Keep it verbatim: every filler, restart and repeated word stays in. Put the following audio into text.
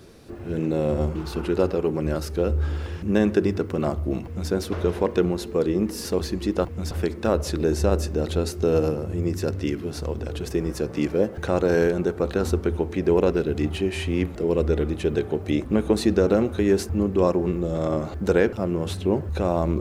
În societatea românească, neîntâlnită până acum, în sensul că foarte mulți părinți s-au simțit afectați, lezați de această inițiativă sau de aceste inițiative care îndepărtează pe copii de ora de religie și de ora de religie de copii. Noi considerăm că este nu doar un drept al nostru ca